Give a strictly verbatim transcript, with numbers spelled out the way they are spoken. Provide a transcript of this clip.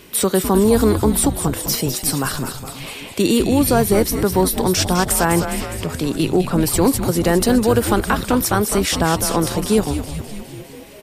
zu reformieren und zukunftsfähig zu machen. Die E U soll selbstbewusst und stark sein, doch die E U-Kommissionspräsidentin wurde von achtundzwanzig Staats- und Regierungen